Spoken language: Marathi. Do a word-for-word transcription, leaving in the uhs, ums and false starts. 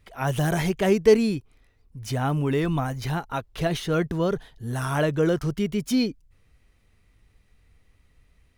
आजार आहे काहीतरी, ज्यामुळे माझ्या अख्ख्या शर्टवर लाळ गळत होती तिची.